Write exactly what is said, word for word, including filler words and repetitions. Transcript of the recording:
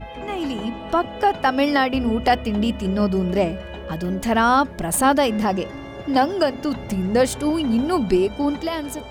ಇಲ್ಲಿ ಪಕ್ಕ ತಮಿಳ್ನಾಡಿನ ಊಟ ತಿಂಡಿ ತಿನ್ನೋದು ಅಂದ್ರೆ ಅದೊಂಥರ ಪ್ರಸಾದ ಇದ್ಹಾಗೆ. ನಂಗಂತೂ ತಿಂದಷ್ಟೂ ಇನ್ನೂ ಬೇಕೂಂತ್ಲೇ ಅನ್ಸುತ್ತೆ.